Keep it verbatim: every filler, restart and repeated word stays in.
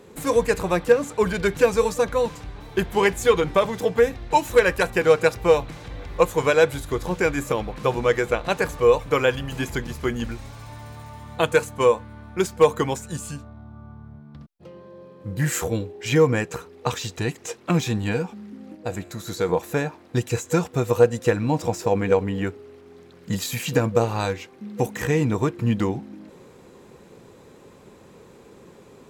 neuf euros quatre-vingt-quinze au lieu de quinze euros cinquante. Et pour être sûr de ne pas vous tromper, offrez la carte cadeau Intersport. Offre valable jusqu'au trente et un décembre dans vos magasins Intersport dans la limite des stocks disponibles. Intersport, le sport commence ici. Bûcheron, géomètre, architecte, ingénieur, avec tout ce savoir-faire, les castors peuvent radicalement transformer leur milieu. Il suffit d'un barrage pour créer une retenue d'eau